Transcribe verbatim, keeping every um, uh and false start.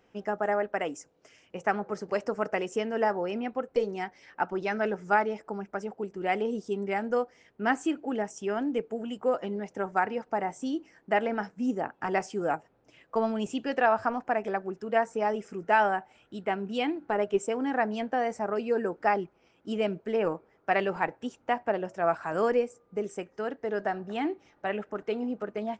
para Valparaíso. Estamos, por supuesto, fortaleciendo la bohemia porteña, apoyando a los bares como espacios culturales y generando más circulación de público en nuestros barrios para así darle más vida a la ciudad. Como municipio trabajamos para que la cultura sea disfrutada y también para que sea una herramienta de desarrollo local y de empleo para los artistas, para los trabajadores del sector, pero también para los porteños y porteñas